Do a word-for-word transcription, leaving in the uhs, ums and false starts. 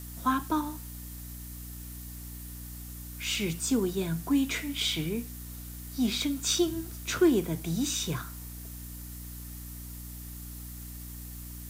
花苞是旧雁归春时一声清脆的笛响。